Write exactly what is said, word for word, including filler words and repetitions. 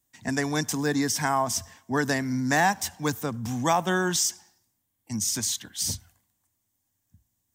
And they went to Lydia's house where they met with the brothers and sisters.